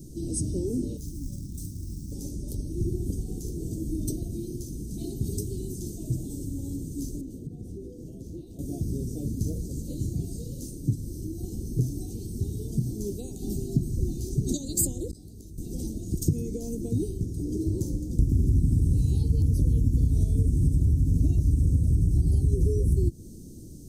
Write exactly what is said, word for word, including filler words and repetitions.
That's cool.